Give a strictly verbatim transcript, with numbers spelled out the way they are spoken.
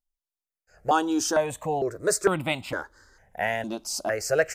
My new show is called Mister Adventure, and it's a selection